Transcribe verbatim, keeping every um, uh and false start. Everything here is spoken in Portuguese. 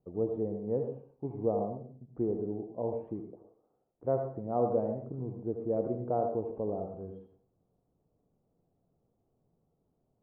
Águas Gêmeas, o João, o Pedro ao Chico. Trago sim alguém que nos desafia a brincar com as palavras.